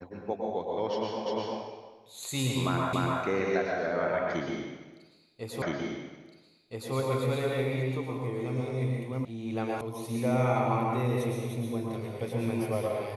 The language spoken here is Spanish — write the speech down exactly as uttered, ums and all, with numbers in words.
Es un poco costoso, Sí, más, más que la ciudad de Barranquilla. eso, eso, eso es lo que he visto porque yo también estuve y la me oscila a más de doscientos cincuenta mil pesos mensuales.